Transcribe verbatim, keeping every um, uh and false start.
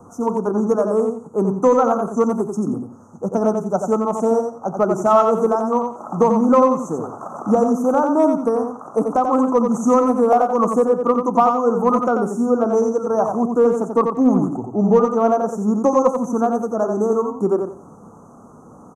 que permite la ley en todas las regiones de Chile. Esta gratificación no se actualizaba desde el año dos mil once. Y adicionalmente, estamos en condiciones de dar a conocer el pronto pago del bono establecido en la ley del reajuste del sector público. Un bono que van a recibir todos los funcionarios de Carabineros que